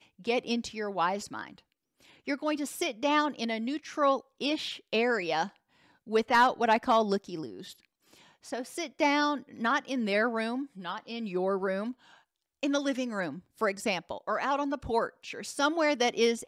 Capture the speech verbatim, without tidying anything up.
get into your wise mind. You're going to sit down in a neutral-ish area without what I call looky-loos. So sit down, not in their room, not in your room, in the living room, for example, or out on the porch, or somewhere that is